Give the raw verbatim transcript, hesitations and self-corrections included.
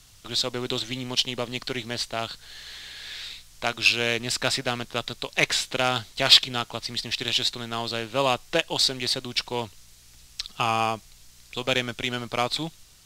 takže sa objavuje dosť výnimočne iba v niektorých mestách. Takže dneska si dáme teda tento extra ťažký náklad, si myslím štyri šesť tón je naozaj veľa, T osemdesiat účko a zoberieme, príjmeme prácu.